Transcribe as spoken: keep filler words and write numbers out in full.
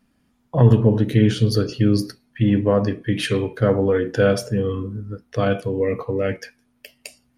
Other publications that used Peabody Picture Vocabulary Test in the title were collected.